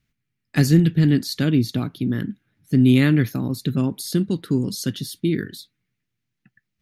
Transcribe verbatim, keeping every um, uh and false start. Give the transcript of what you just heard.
As independent studies document, the Neanderthals developed simple tools such as spears.